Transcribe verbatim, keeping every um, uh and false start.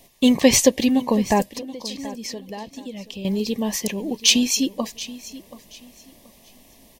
In questo primo contatto decine di soldati iracheni rimasero uccisi o